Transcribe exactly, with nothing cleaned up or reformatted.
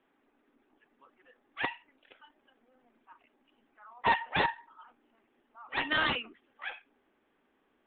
Look at it. Nice.